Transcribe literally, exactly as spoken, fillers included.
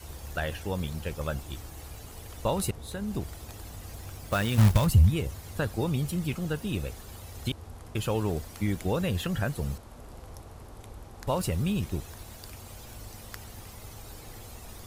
来说明这个问题。保险深度反映保险业在国民经济中的地位及收入与国内生产总保险密度。